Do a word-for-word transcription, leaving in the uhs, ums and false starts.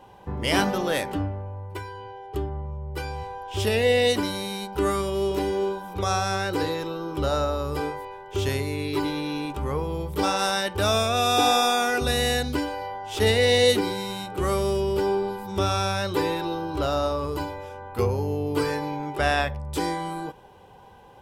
mandolin. Shady Grove, my little love, Shady Grove, my darling, Shady Grove, my little love, going back to